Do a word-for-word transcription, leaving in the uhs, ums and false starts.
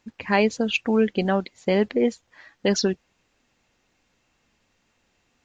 Kaiserstuhl genau dieselbe ist, resultiert